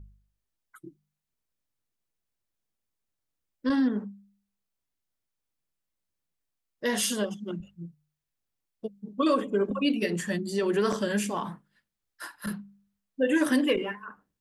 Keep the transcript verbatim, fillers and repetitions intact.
嗯，哎，是的，是的，是的，我有学过一点拳击，我觉得很爽，对，就是很解压。